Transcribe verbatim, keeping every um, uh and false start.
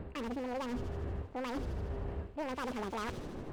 อ่านหนังสือมาหรือยังรู้ไหมเรื่องอะไรต่อไปทำอะไรไปแล้ว